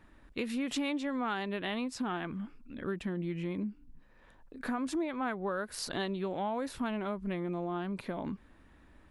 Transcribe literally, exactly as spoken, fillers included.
If you change your mind at any time, returned Eugene, come to me at my works, and you'll always find an opening in the lime kiln.